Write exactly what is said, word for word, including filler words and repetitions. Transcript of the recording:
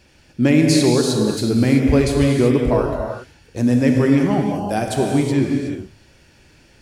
main source, to the main place where you go to the park, and then they bring you home. That's what we do.